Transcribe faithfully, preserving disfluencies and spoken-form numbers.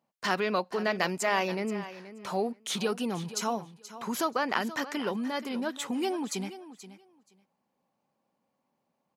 밥을 먹고 난 남자아이는 더욱 기력이 넘쳐 도서관 안팎을 넘나들며 종횡무진했다.